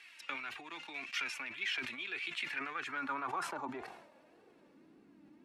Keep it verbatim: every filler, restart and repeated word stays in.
Pełna pół roku przez najbliższe dni Lechici trenować będą na własnych obiektach.